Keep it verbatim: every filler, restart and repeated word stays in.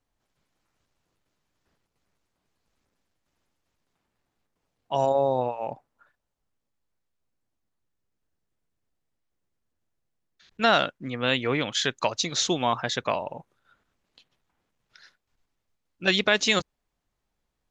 哦，那你们游泳是搞竞速吗？还是搞？那一般竞